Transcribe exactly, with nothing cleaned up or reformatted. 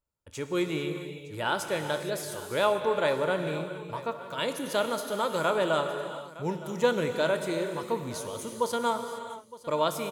हाचे पयलीं ह्या स्टँडांतल्या सगळ्या ऑटो ड्रायव्हरांनी म्हाका कांयच विचारनासतना घरा व्हेलां, म्हूण तुज्या न्हयकाराचेर म्हाका विस्वासूच बसना. प्रवासी